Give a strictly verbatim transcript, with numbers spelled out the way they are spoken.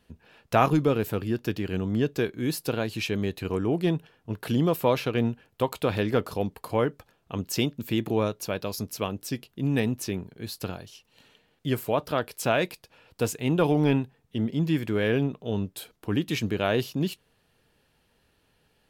Darüber referierte die renommierte österreichische Meteorologin und Klimaforscherin Doktor Helga Kromp-Kolb am zehnten Februar zweitausendzwanzig in Nenzing, Österreich. Ihr Vortrag zeigt, dass Änderungen im individuellen und politischen Bereich nicht